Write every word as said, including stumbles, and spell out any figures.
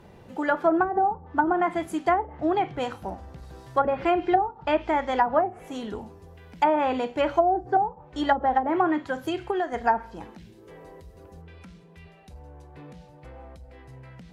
Círculo formado, vamos a necesitar un espejo. Por ejemplo, este es de la web Silu. Es el espejo oso y lo pegaremos a nuestro círculo de rafia.